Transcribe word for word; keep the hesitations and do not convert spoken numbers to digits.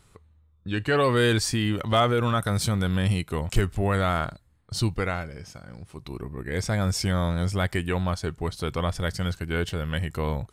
Yo quiero ver si va a haber una canción de México que pueda superar esa en un futuro. Porque esa canción es la que yo más he puesto de todas las reacciones que yo he hecho de México